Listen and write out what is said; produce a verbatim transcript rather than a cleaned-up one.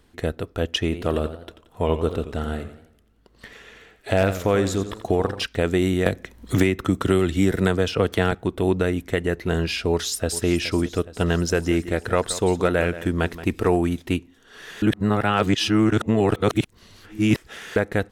a pecsét alatt hallgat a táj. Elfajzott korcs kevélyek, vétkükről hírneves atyák utódai kegyetlen sors szeszély sújtotta nemzedékek rabszolgalelkű megtipróíti, na rávisül mordaki híreket